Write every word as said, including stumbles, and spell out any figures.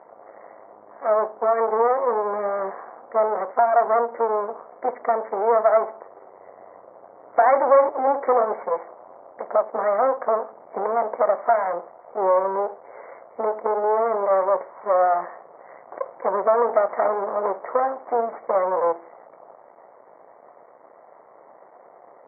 I was born here, and uh, then my father went to this country here, right? By the way, in Colombia, because my uncle, he had a farm here in New Guinea, and there was, uh, there was only that time only twelve Jewish families.